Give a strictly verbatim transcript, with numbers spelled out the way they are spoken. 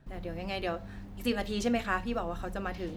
แต่เดี๋ยวยังไงเดี๋ยวอีกสิบนาทีใช่ไหมคะพี่บอกว่าเขาจะมาถึง